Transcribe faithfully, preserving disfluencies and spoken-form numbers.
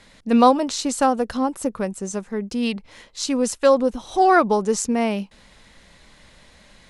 The moment she saw the consequences of her deed, she was filled with horrible dismay.